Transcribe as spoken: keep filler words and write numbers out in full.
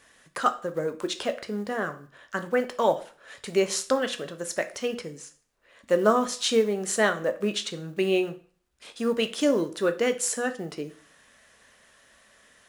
cut the rope which kept him down, and went off, to the astonishment of the spectators, the last cheering sound that reached him being, "He will be killed to a dead certainty."